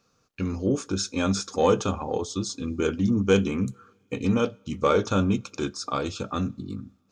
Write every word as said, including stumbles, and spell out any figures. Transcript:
Im Hof des Ernst-Reuter-Hauses in Berlin-Wedding erinnert die Walter-Niklitz-Eiche an ihn.